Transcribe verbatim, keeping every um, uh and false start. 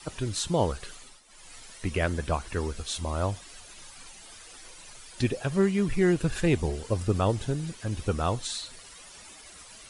"Captain Smollett," began the doctor with a smile, "did ever you hear the fable of the mountain and the mouse?"